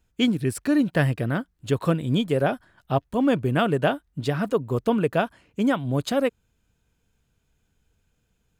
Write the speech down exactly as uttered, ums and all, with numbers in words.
ᱤᱧ ᱨᱟᱹᱥᱠᱟᱹ ᱨᱤᱧ ᱛᱟᱦᱮᱸ ᱠᱟᱱᱟ ᱡᱚᱠᱷᱚᱱ ᱤᱧᱤᱡ ᱮᱨᱟ ᱟᱯᱯᱟᱢ ᱮ ᱵᱮᱱᱟᱣ ᱞᱮᱫᱟ ᱡᱟᱦᱟᱸ ᱫᱚ ᱜᱚᱛᱚᱢ ᱞᱮᱠᱟ ᱤᱧᱟᱹᱜ ᱢᱚᱪᱟ ᱨᱮ